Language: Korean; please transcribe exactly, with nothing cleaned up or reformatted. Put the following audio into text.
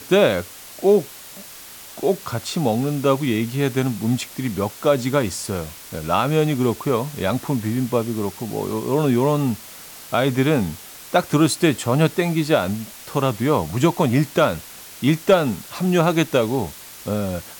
때 꼭 꼭 같이 먹는다고 얘기해야 되는 음식들이 몇 가지가 있어요. 라면이 그렇고요. 양품 비빔밥이 그렇고 뭐 요런 요런 아이들은 딱 들었을 때 전혀 땡기지 않더라도요. 무조건 일단 일단 합류하겠다고 에,